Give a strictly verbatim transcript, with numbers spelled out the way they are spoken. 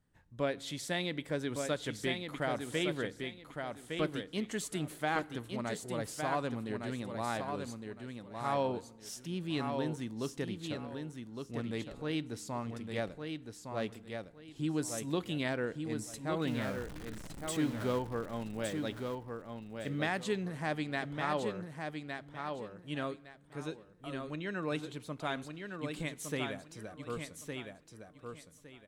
But she sang it because it was but such a big crowd favorite. Big crowd favorite. But the interesting fact of when I when I saw them when they were doing it live was how Stevie and Lindsay looked at each other when they played the song together. Like he was looking at her, he was telling her to go her own way. Like go her own way. Imagine having that power. Imagine having that power. You know, because you know when you're in a relationship, sometimes when you're in a relationship, you can't say that to that person. You can't say that to that person.